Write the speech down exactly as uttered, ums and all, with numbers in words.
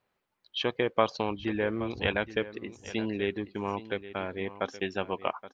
Choquée par son dilemme, elle accepte et signe les documents préparés par ses avocats.